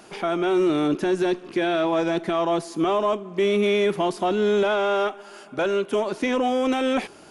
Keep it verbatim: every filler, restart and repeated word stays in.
من تزكى وذكر اسم ربه فصلى بل تؤثرون الحياة